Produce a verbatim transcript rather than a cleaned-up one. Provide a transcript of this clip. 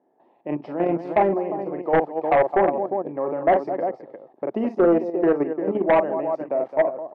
and drains finally into the Gulf of California in northern Mexico. But these days, barely any water makes it that far.